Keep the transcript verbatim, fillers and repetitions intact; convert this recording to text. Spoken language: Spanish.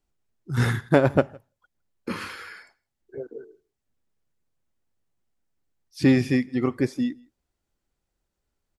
Sí, sí, yo creo que sí.